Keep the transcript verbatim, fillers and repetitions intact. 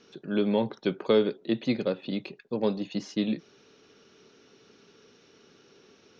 Le manque de preuves épigraphiques rend difficile